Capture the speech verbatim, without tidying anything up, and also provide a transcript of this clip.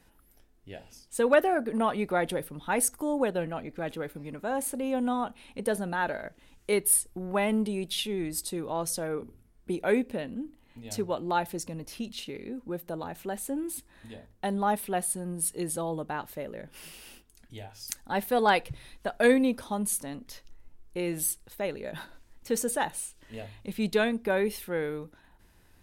Yes. So whether or not you graduate from high school, whether or not you graduate from university or not, it doesn't matter. It's when do you choose to also be open yeah. to what life is going to teach you with the life lessons. Yeah. And life lessons is all about failure. Yes. I feel like the only constant is failure to success. Yeah. If you don't go through